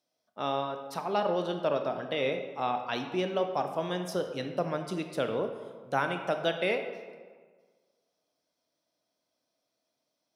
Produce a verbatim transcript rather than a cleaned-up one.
ఆహ్, చాలా రోజుల తర్వాత అంటే ఆహ్, ఐపీఎల్‌లో పర్ఫార్మెన్స్ ఎంత మంచిగిచ్చాడో దానికి తగ్గట్టే